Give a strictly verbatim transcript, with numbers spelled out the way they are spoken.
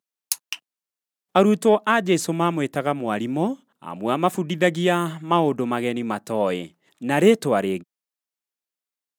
Arutwo a Jesũ mamwĩtaga mwarimũ, amwe amabundithagia maũndũ mageni matoĩ. Na rĩtwa rĩngĩ